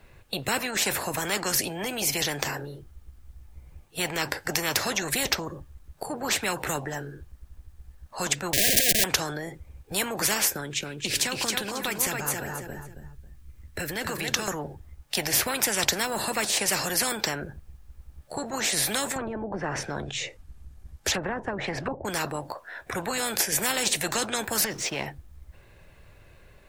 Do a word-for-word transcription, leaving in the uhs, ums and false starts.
i bawił się w chowanego z innymi zwierzętami. Jednak gdy nadchodził wieczór, Kubuś miał problem. Choć był bardzo zmęczony, nie mógł zasnąć i chciał kontynuować zabawę. Pewnego wieczoru, kiedy słońce zaczynało chować się za horyzontem, Kubuś znowu nie mógł zasnąć. Przewracał się z boku na bok, próbując znaleźć wygodną pozycję.